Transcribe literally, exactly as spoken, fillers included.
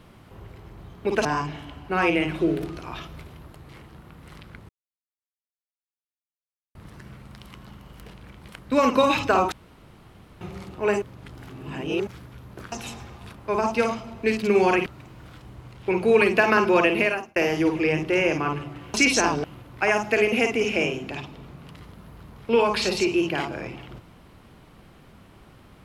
Mutta nainen huutaa. Tuon kohtauksen olen ovat jo nyt nuori. Kun kuulin tämän vuoden herättäjäjuhlien teeman sisällä, ajattelin heti heitä. Luoksesi ikävöin.